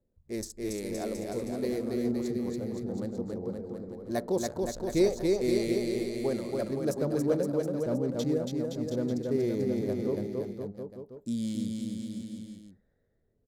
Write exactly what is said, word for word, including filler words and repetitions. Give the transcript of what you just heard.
Este, a lo mejor no le dimos importancia en ese momento, pero bueno, la cosa, la cosa que, que eh, bueno, la película está muy buena, está muy chida, sinceramente me encantó, y